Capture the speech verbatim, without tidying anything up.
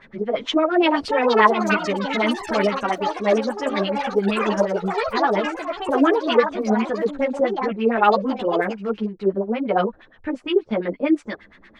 The trauma natural has been transported by the slaves of the ring to the neighborhood of his palace, but one of the attendants of the Princess Buddir al-Buddoor, looking through the window, perceived him and instantly